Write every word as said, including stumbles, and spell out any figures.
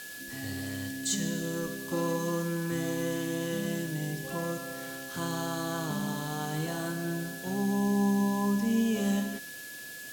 배추꽃 메밀꽃 하얀 옷 위에